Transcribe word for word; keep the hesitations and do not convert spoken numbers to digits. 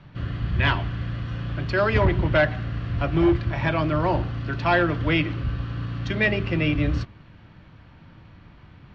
Now, Ontario and Quebec have moved ahead on their own. They're tired of waiting. Too many Canadians